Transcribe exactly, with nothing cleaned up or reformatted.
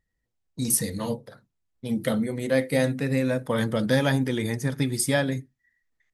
y se nota. En cambio, mira que antes de la, por ejemplo, antes de las inteligencias artificiales,